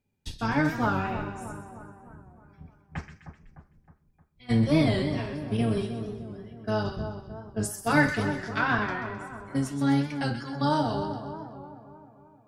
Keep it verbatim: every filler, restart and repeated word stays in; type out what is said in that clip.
fireflies. And then that feeling when it go, the spark in your eyes is like a glow.